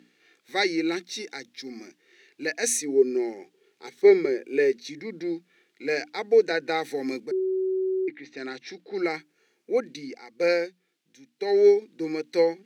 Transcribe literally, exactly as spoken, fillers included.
va yi la tsi adzome le esi wònɔ aƒeme le dziɖuɖu le abodada vɔ megbe. Christian Atsuku la woɖi abe dutɔwo dometɔ